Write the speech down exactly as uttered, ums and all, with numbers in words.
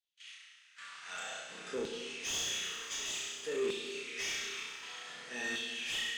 uh, good, very, uh,